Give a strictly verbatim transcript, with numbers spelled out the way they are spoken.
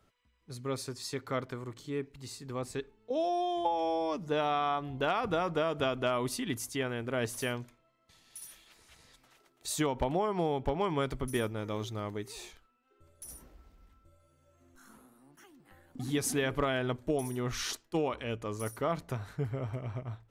Сбрасывает все карты в руке. пятьдесят, двадцать. О, да, да, да, да, да, да. Усилить стены, здрасте. Все, по-моему, по-моему, это победная должна быть. Если я правильно помню, что это за карта.